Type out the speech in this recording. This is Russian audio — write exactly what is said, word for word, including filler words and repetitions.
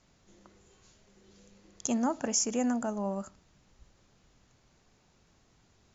кино про сиреноголовых